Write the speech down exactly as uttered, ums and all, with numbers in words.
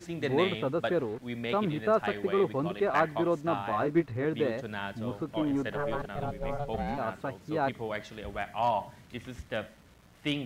board ಸದಸ್ಯರು ತಮ್ಮ ಹಿತಾಸಕ್ತಿಗಳು ಹೊಂದಿಕೆ ಆಗದಿರೋದನ್ನ ಬಾಯ್ಬಿಟ್ಟು ಹೇಳದೆ ಮುಸುಕಿನ ಯುದ್ಧ ಅಸಹ್ಯ